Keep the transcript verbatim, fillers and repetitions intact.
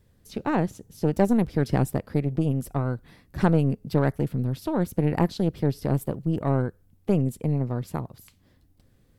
to us. So it doesn't appear to us that created beings are coming directly from their source, but it actually appears to us that we are things in and of ourselves.